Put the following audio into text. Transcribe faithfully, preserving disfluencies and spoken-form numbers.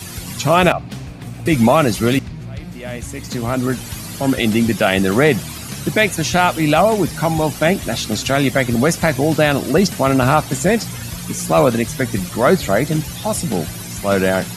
China. Big miners really saved the A S X two hundred from ending the day in the red. The banks are sharply lower, with Commonwealth Bank, National Australia Bank and Westpac all down at least one point five percent. The slower than expected growth rate and possible slowdown